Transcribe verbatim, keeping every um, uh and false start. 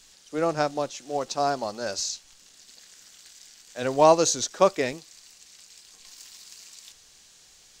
So we don't have much more time on this. And then while this is cooking,